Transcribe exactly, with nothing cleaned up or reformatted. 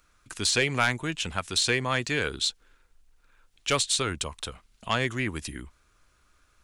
the same language and have the same ideas. Just so, Doctor. I agree with you.